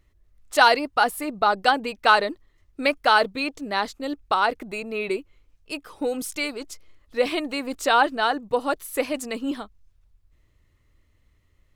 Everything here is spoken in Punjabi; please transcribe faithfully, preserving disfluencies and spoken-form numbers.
ਚਾਰੇ ਪਾਸੇ ਬਾਘਾਂ ਦੇ ਕਾਰਨ, ਮੈਂ ਕਾਰਬੇਟ ਨੈਸ਼ਨਲ ਪਾਰਕ ਦੇ ਨੇੜੇ ਇੱਕ ਹੋਮਸਟੇ ਵਿੱਚ ਰਹਿਣ ਦੇ ਵਿਚਾਰ ਨਾਲ ਬਹੁਤ ਸਹਿਜ ਨਹੀਂ ਹਾਂ।